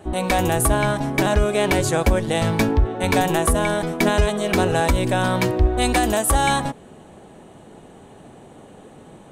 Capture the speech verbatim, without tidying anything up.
Enganasa naruge na shokulem Enganasa naranyil malaikam Enganasa